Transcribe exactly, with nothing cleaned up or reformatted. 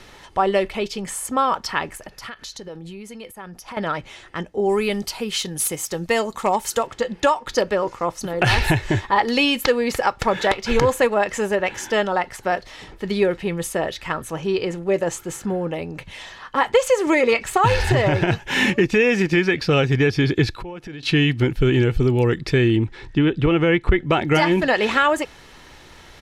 by locating smart tags attached to them using its antennae and orientation system. Bill Crofts, Doctor Doctor Bill Crofts, no less, uh, leads the WooSat project. He also works as an external expert for the European Research Council. He is with us this morning. Uh, this is really exciting. It is. It is exciting. Yes, it's, it's quite an achievement for you know for the Warwick team. Do you, do you want a very quick background? Definitely. How is it?